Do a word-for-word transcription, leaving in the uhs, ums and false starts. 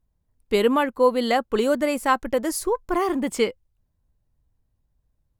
பெருமாள் கோவில்ல புளியோதரை சாப்பிட்டது சூப்பரா இருந்துச்சு.